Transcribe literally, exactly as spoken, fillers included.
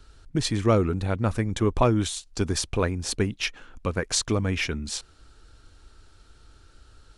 Missus Rowland had nothing to oppose to this plain speech but exclamations.